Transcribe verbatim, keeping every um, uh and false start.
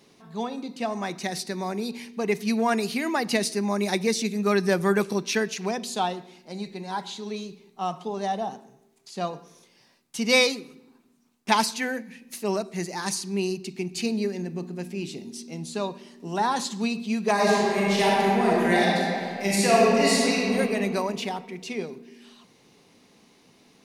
Going to tell my testimony, but if you want to hear my testimony, I guess you can go to the Vertical Church website and you can actually uh, pull that up. So today, Pastor Philip has asked me to continue in the book of Ephesians. And so last week you guys were in chapter one, correct? And so this week we're going to go in chapter two.